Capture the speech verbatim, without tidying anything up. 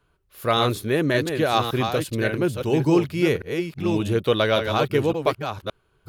France نے match کے آخری دس منٹ میں دو گول کیے۔ مجھے تو لگا تھا کہ وہ پکا